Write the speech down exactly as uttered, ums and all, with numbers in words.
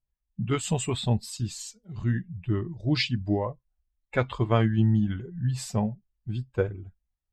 deux cent soixante-six rue de Rougibois, quatre-vingt-huit mille huit cents Vittel